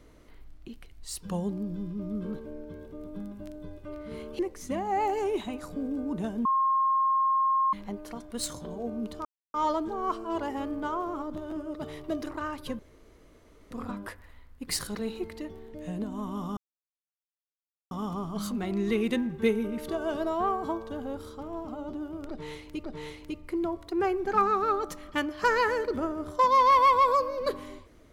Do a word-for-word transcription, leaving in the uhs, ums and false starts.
Ik spon. En ik zei, hij goeden. En trad beschroomd alle nader en nader. Mijn draadje brak, ik schrikte en ach, mijn leden beefden al te gader. Ik, ik knoopte mijn draad en hij begon.